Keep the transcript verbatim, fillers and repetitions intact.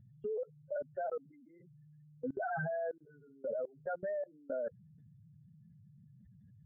سوق التربية الأهل، وكمان